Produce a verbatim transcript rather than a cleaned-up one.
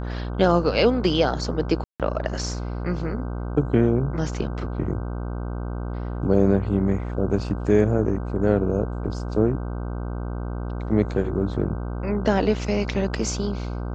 No, es un día, son veinticuatro horas. Ujú, Ok, más tiempo. ok. Bueno, Jime, ahora sí te dejaré que la verdad estoy que me caigo el sueño. Dale, Fede, claro que sí.